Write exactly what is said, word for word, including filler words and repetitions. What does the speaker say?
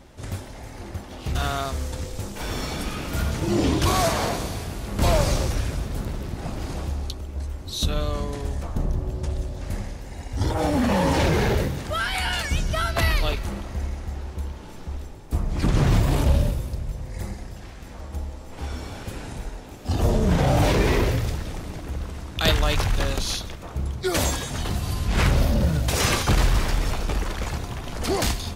Um. So. Fire! Incoming! Like. I like this.